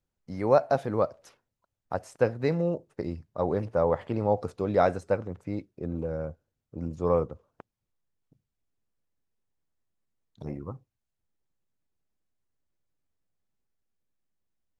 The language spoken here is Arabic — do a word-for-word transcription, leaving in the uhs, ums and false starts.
يوقف الوقت، هتستخدمه في ايه او امتى؟ او احكي لي موقف تقول لي عايز استخدم فيه ال- الزرار ده. ايوه.